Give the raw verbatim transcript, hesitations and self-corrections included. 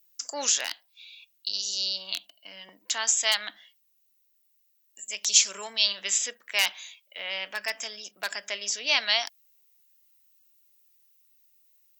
skórze i czasem jakiś rumień, wysypkę bagateli- bagatelizujemy,